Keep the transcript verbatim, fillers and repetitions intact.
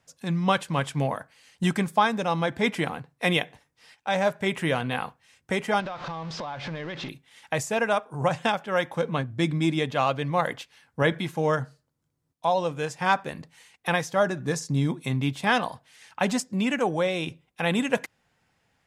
and much, much more. You can find it on my Patreon. And yeah, I have Patreon now. Patreon.com slash Rene Ritchie. I set it up right after I quit my big media job in March, right before all of this happened. And I started this new indie channel. I just needed a way, and I needed a